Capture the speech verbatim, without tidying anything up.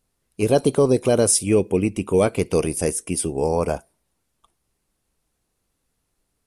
Irratiko deklarazio politikoak etorri zaizkizu gogora.